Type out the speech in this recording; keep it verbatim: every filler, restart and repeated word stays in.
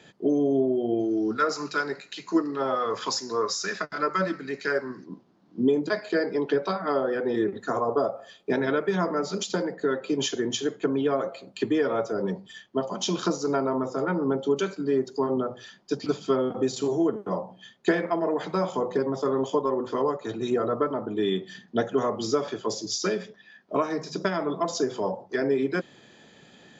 ولازم ثاني كي يكون فصل الصيف على بالي باللي كان من ذاك كان انقطاع يعني الكهرباء، يعني على بها ما لازمش ثاني كي نشري نشري بكميه كبيره ثاني، ما نقعدش نخزن انا مثلا المنتوجات اللي تكون تتلف بسهوله. كاين امر واحد اخر، كاين مثلا الخضر والفواكه اللي هي على بالنا باللي ناكلوها بزاف في فصل الصيف راهي تتباع على الارصفه، يعني اذا